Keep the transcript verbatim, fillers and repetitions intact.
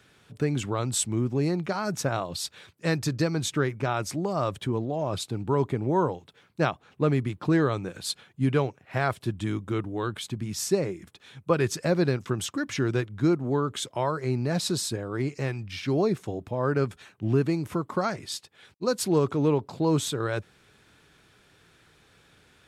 Things run smoothly in God's house and to demonstrate God's love to a lost and broken world. Now, let me be clear on this. You don't have to do good works to be saved, but it's evident from Scripture that good works are a necessary and joyful part of living for Christ. Let's look a little closer at